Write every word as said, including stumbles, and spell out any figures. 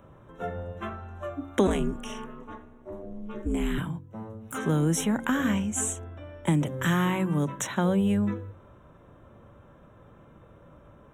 Blink. Now, close your eyes, and I will tell you